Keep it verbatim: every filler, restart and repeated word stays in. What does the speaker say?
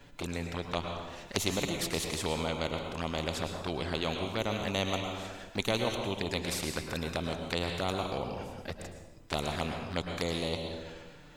niin tota, esimerkiksi Keski-Suomeen verrattuna meillä sattuu ihan jonkun verran enemmän, mikä johtuu tietenkin siitä, että niitä mökkejä täällä on. Et täällähän mökkeilee